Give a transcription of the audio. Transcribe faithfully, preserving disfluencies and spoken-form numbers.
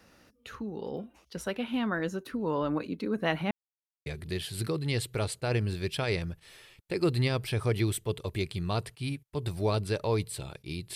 tool, just like a hammer is a tool, and what you do with that hammer. Gdyż zgodnie z prastarym zwyczajem tego dnia przechodził spod opieki matki pod władzę ojca i